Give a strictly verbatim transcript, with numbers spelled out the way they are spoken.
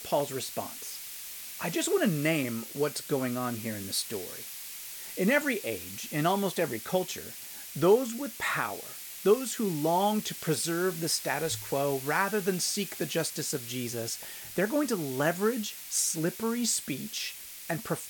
Paul's response. I just want to name what's going on here in the story. In every age, in almost every culture, those with power, those who long to preserve the status quo rather than seek the justice of Jesus, they're going to leverage slippery speech and prof-